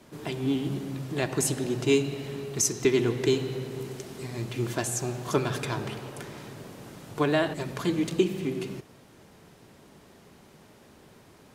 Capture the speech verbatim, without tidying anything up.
a eu la possibilité de se développer euh, d'une façon remarquable. Voilà un prélude et fugue